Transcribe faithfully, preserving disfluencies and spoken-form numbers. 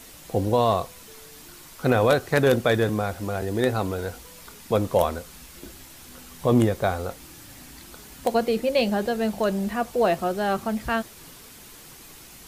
ผมก็ขนาดว่าแค่เดินไปเดินมาธรรมดายังไม่ได้ทำเลยนะวันก่อนอ่ะก็มีอาการแล้วปกติพี่เน่งเขาจะเป็นคนถ้าป่วยเขาจะค่อนข้าง